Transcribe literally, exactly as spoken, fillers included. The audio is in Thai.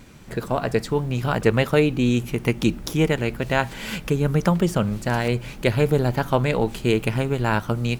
คือเขาอาจจะช่วงนี้เขาอาจจะไม่ค่อยดีเศรษฐกิจเครียดอะไรก็ได้แกยังไม่ต้องไปสนใจแกให้เวลาถ้าเขาไม่โอเคแกให้เวลาเขานิด